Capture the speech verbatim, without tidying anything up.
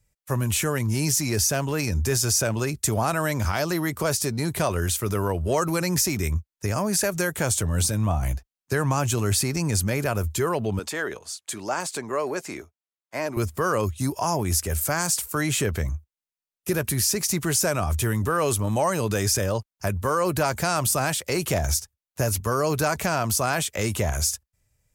From ensuring easy assembly and disassembly to honoring highly requested new colors for their award-winning seating, they always have their customers in mind. Their modular seating is made out of durable materials to last and grow with you. And with Burrow, you always get fast, free shipping. Get up to sixty percent off during Burrow's Memorial Day sale at burrow dot com slash acast. That's burrow dot com slash acast.